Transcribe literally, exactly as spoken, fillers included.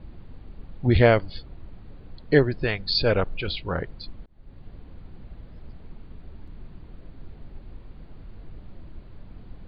we have everything set up just right.